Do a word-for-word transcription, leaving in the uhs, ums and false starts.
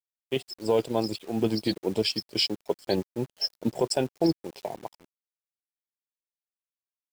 sollte man sich unbedingt den Unterschied zwischen Prozenten und Prozentpunkten klar machen.